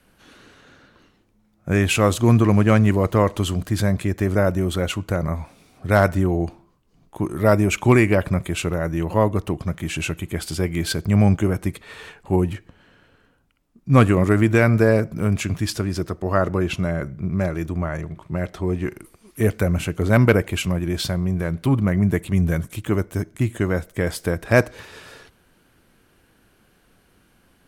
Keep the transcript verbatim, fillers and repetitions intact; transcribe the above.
És azt gondolom, hogy annyival tartozunk tizenkét év rádiózás után a rádió, rádiós kollégáknak és a rádió hallgatóknak is, és akik ezt az egészet nyomon követik, hogy nagyon röviden, de öntsünk tiszta vizet a pohárba, és ne mellé dumáljunk, mert hogy értelmesek az emberek, és a nagy részen mindent tud, meg mindenki mindent kikövet, kikövetkeztethet.